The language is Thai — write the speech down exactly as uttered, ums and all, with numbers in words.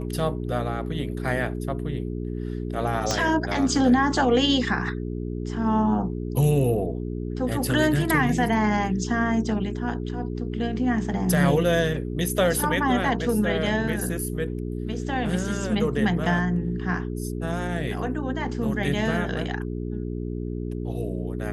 ชอบดาราผู้หญิงใครอ่ะชอบผู้หญิงดาราอะไรชอบแองเจดาราคนไหนลิน่าโจลี่ค่ะชอบโอ้แอนทุกๆเรื่องเจลิน่าที่นางแสโจลี่ดงใช่โจลี่ชอบชอบทุกเรื่องที่นางแสดงแจ๋เลยวเลยมิสเตอร์ชอบสมิธด้วยมาตั้งแต่ มิส Tomb เตอร์ Raider มิสซิสสมิธมิสเตอร์ อ่า มิสซิส สมิโดธดเหดเด่นมากมือนกันค่ะใช่แต่ว่าดูตั้งแต่ โด Tomb ดเด่น Raider มากนะเลยอ่ะโอ้โหนาง